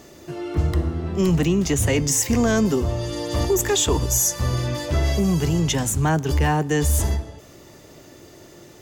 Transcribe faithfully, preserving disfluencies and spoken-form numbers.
Um brinde a sair desfilando com os cachorros. Um brinde às madrugadas